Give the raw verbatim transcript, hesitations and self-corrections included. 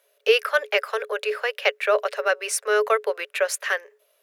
এইখন এখন অতিশয় ক্ষেত্ৰ অথবা বিস্ময়কৰ পবিত্ৰ স্থান।